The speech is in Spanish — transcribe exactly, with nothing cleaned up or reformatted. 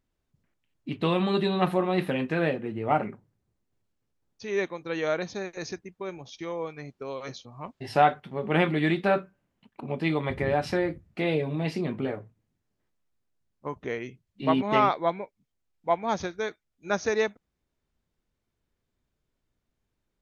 Y todo el mundo tiene una forma diferente de, de llevarlo. Sí, de contrallevar ese, ese tipo de emociones y todo eso, ajá. Exacto. Por por ejemplo, yo ahorita, como te digo, me quedé hace, ¿qué? Un mes sin empleo. Ok. Y Vamos te- a, vamos, vamos a hacerte una serie